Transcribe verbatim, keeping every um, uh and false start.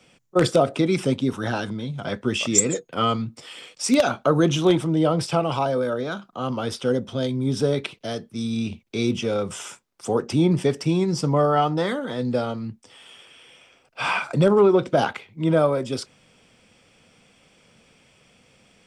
First off, Kitty, thank you for having me. I appreciate it. Um, so yeah, originally from the Youngstown, Ohio area. Um, I started playing music at the age of fourteen, fifteen, somewhere around there. And um, I never really looked back. You know, it just